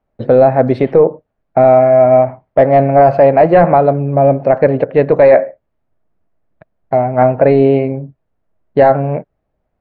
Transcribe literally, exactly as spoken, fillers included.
Setelah habis itu uh, pengen ngerasain aja malam-malam terakhir di Jogja itu kayak uh, ngangkring yang